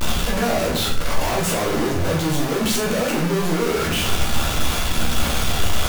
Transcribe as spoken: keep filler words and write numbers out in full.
Perhaps I thought it was much as the lips that uttered those words.